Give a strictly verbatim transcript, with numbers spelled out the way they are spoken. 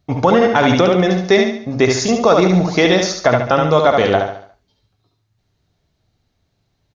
componen habitualmente de cinco a diez mujeres cantando a capella.